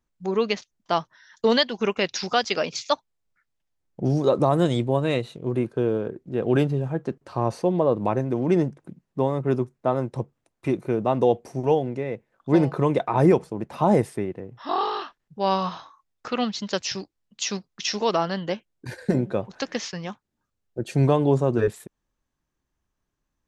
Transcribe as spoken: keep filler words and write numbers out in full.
모르겠다. 너네도 그렇게 두 가지가 있어? 우, 나, 나는 이번에 시- 우리 그 이제 오리엔테이션 할 때 다 수업마다 말했는데 우리는 그- 너는 그래도 나는 더 그 난 너가 부러운 게 우리는 어. 그런 게 아예 없어. 우리 다 에세이래. 와, 그럼 진짜 죽, 죽, 죽어 나는데? 뭐, 그러니까 어떻게 쓰냐? 중간고사도 에세이.